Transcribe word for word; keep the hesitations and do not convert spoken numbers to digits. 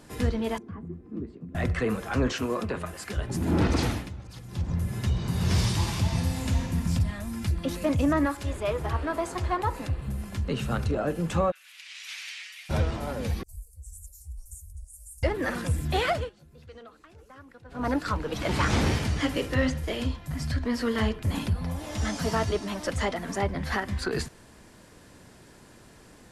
Würde mir das passen? Ein bisschen Gleitcreme und Angelschnur und der Fall ist geritzt. Ich bin immer noch dieselbe, hab nur bessere Klamotten. Ich fand die alten toll. Dünn aus. Ehrlich? Ich bin nur noch eine Darmgrippe von meinem Traumgewicht entfernt. Happy Birthday. Es tut mir so leid, Nate. Mein Privatleben hängt zurzeit an einem seidenen Faden. So ist